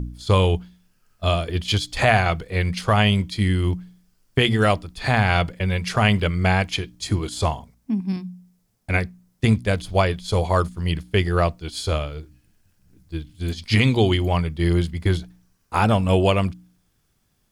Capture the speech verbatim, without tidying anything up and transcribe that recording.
So uh, it's just tab and trying to figure out the tab and then trying to match it to a song. Mm-hmm. And I think that's why it's so hard for me to figure out this, uh, this, this jingle we want to do, is because I don't know what I'm